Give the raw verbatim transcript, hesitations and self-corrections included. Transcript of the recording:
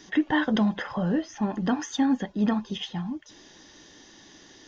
La plupart d'entre eux sont d'anciens identifiants